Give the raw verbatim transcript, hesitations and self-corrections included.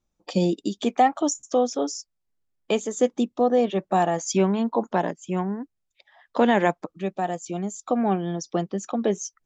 Ok, ¿y qué tan costosos es ese tipo de reparación en comparación con las rap- reparaciones como en los puentes conven-